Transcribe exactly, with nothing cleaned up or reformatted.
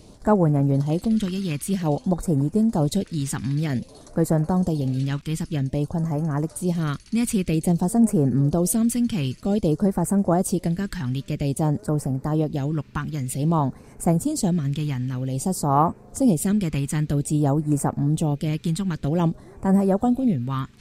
救援人員喺工作一夜之後，目前已經救出二十五人。據信當地仍然有幾十人被困喺瓦礫之下。呢一次地震發生前唔到三星期，該地區發生過一次更加強烈嘅地震，造成大約有六百人死亡，成千上萬嘅人流離失所。星期三嘅地震導致有二十五座嘅建築物倒冧，但係有關官員話，